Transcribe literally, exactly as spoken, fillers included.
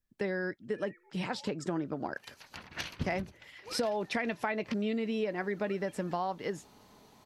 they're, they're like hashtags don't even work. Okay. So trying to find a community and everybody that's involved is